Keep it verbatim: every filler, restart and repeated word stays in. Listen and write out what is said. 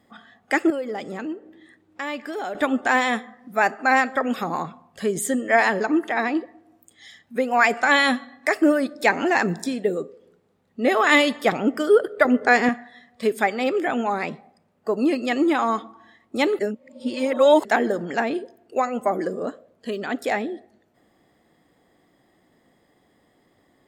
Các ngươi là nhánh, ai cứ ở trong ta và ta trong họ thì sinh ra lắm trái. Vì ngoài ta các ngươi chẳng làm chi được. Nếu ai chẳng cứ trong ta thì phải ném ra ngoài, cũng như nhánh nho. Nhánh được hia đô ta lượm lấy, quăng vào lửa thì nó cháy.